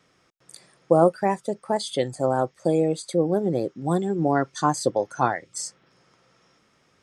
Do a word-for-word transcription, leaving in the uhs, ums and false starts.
Well-crafted questions allow players to eliminate one or more possible cards.